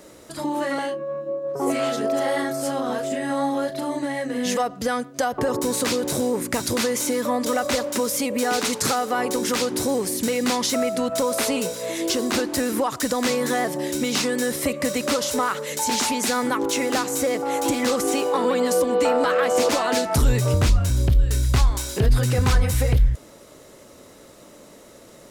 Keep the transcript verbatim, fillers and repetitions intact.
Je vois bien que t'as peur qu'on se retrouve, car trouver c'est rendre la perte possible. Y'a du travail donc je retrousse mes manches et mes doutes aussi. Je ne peux te voir que dans mes rêves, mais je ne fais que des cauchemars. Si je suis un arbre, tu es la sève, t'es l'océan, ils ne sont des marins. C'est quoi le truc? Le truc est magnifique.